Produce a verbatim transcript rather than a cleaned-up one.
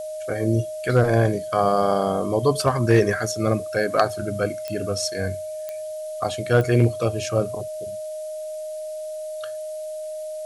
فاهمني كده يعني. فالموضوع بصراحة مضايقني، حاسس إن أنا مكتئب قاعد في البيت بقالي كتير، بس يعني عشان كده تلاقيني مختفي شوية الفترة دي.